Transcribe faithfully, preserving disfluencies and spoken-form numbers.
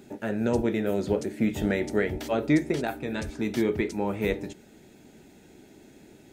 and nobody knows what the future may bring. I do think that I can actually do a bit more here to